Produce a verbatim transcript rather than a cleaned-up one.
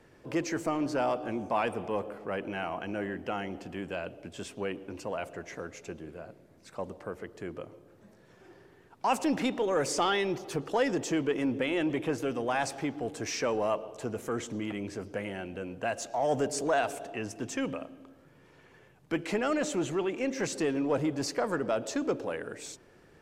Get your phones out and buy the book right now. I know you're dying to do that, but just wait until after church to do that. It's called The Perfect Tuba. Often people are assigned to play the tuba in band because they're the last people to show up to the first meetings of band, and that's all that's left is the tuba. But Quinones was really interested in what he discovered about tuba players.